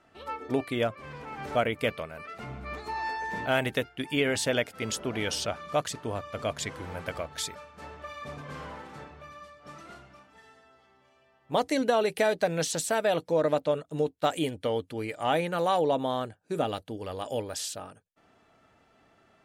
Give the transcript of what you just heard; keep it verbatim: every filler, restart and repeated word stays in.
Lukija Kari Ketonen. Äänitetty Ear Selectin studiossa kaksituhattakaksikymmentäkaksi. Matilda oli käytännössä sävelkorvaton, mutta intoutui aina laulamaan hyvällä tuulella ollessaan.